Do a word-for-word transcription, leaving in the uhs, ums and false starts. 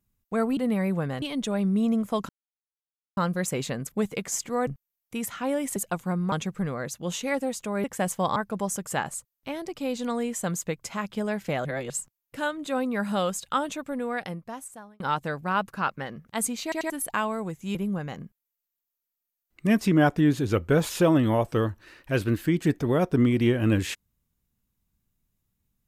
where Weedonary women enjoy meaningful conversations with extraordinary. These highly of entrepreneurs will share their story of successful, remarkable success, and occasionally some spectacular failures. Come join your host, entrepreneur, and best-selling author Rob Kopman as he shares this hour with leading women. Nancy Matthews is a best-selling author, has been featured throughout the media, and has